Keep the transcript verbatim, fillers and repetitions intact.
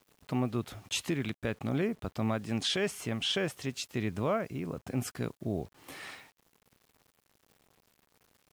Потом идут четыре или пять нулей, потом один шесть, семь шесть, три четыре два и латинское О.